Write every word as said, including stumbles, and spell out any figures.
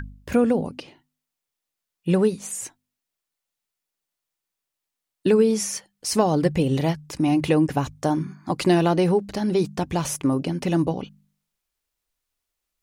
Prolog. Louise. Louise svalde pillret med en klunk vatten och knölade ihop den vita plastmuggen till en boll.